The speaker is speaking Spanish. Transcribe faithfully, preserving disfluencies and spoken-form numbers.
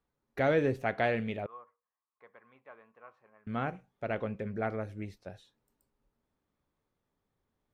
Cabe destacar el mirador, que permite adentrarse en el mar para contemplar las vistas.